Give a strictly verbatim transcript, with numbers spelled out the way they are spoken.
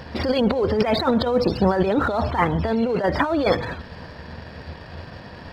司令部曾在上周举行了联合反登陆的操演。